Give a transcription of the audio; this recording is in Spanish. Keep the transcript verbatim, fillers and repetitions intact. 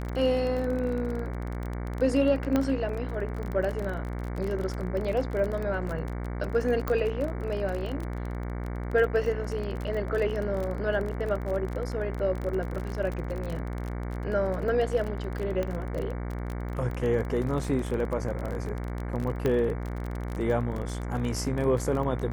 Em, pues yo diría que no soy la mejor en comparación a mis otros compañeros, pero no me va mal. Pues en el colegio me iba bien, pero pues eso sí, en el colegio no, no era mi tema favorito, sobre todo por la profesora que tenía. No, no me hacía mucho querer esa materia. Ok, ok, no, sí, suele pasar a veces. Como que, digamos, a mí sí me gusta la materia,